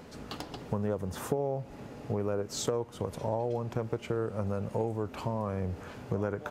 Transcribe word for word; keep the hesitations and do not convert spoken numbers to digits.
When the oven's full, we let it soak so it's all one temperature, and then over time we let it